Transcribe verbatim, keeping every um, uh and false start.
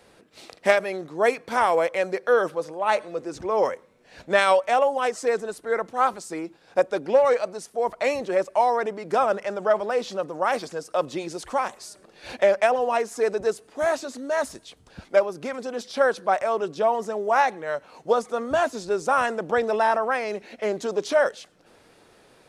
having great power, and the earth was lightened with his glory. Now, Ellen White says in the spirit of prophecy that the glory of this fourth angel has already begun in the revelation of the righteousness of Jesus Christ. And Ellen White said that this precious message that was given to this church by Elder Jones and Wagner was the message designed to bring the latter rain into the church.